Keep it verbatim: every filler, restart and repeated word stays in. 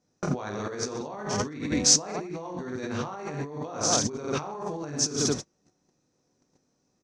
Weiler is a large breed, slightly longer than high and robust, with a powerful and substantial